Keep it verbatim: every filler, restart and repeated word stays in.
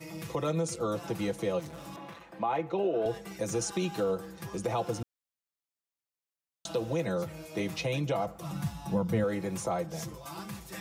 put on this earth to be a failure. My goal as a speaker is to help as the winner they've chained up or buried inside them.